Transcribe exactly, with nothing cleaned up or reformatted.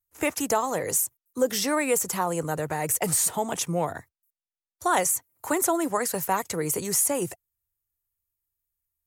fifty dollars, luxurious Italian leather bags, and so much more. Plus, Quince only works with factories that use safe